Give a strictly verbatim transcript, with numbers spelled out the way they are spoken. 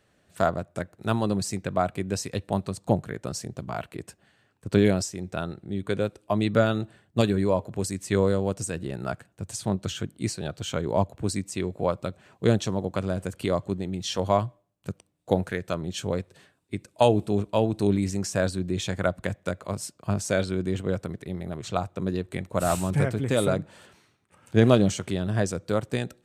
felvettek, nem mondom, hogy szinte bárkit, de egy ponton konkrétan szinte bárkit. Tehát, hogy olyan szinten működött, amiben nagyon jó alkupozíciója volt az egyénnek. Tehát ez fontos, hogy iszonyatosan jó alkupozíciók voltak. Olyan csomagokat lehetett kialkudni, mint soha. Tehát konkrétan, mint soha. Itt, itt autó, autó-leasing szerződések repkedtek a, a szerződésbe, olyat, amit én még nem is láttam egyébként korábban. Tehát, hogy tényleg, tényleg nagyon sok ilyen helyzet történt.